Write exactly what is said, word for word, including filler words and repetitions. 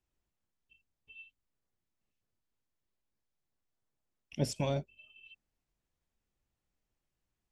اسمه ايه؟